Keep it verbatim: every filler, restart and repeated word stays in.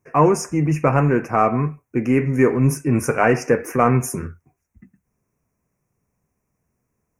ausgiebig behandelt haben, begeben wir uns ins Reich der Pflanzen.